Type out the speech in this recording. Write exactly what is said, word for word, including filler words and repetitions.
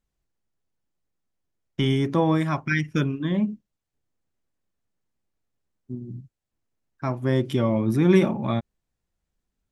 Thì tôi học Python ấy. Ừ, học về kiểu dữ liệu, à,